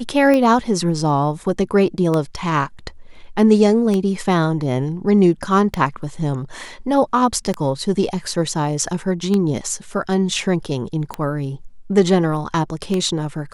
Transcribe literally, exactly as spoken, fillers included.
He carried out his resolve with a great deal of tact, and the young lady found in renewed contact with him no obstacle to the exercise of her genius for unshrinking inquiry, the general application of her